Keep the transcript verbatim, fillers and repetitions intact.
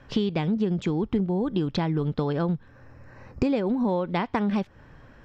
khi đảng Dân Chủ tuyên bố điều tra luận tội ông. Tỷ lệ ủng hộ đã tăng hai